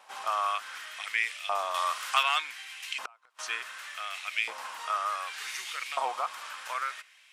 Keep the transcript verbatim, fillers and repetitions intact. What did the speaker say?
आ, हमें आवाम की ताकत से आ, हमें रुजू करना होगा और